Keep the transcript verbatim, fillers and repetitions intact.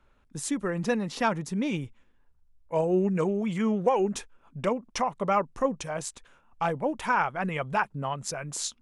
The superintendent shouted to me. "Oh, no, you won't. Don't talk about protest. I won't have any of that nonsense."